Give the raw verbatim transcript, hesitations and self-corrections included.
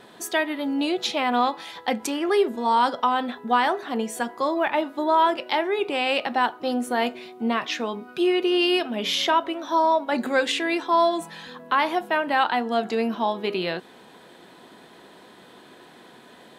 Started a new channel, a daily vlog on wild honeysuckle, where I vlog every day about things like natural beauty, my shopping haul, my grocery hauls. I have found out I love doing haul videos.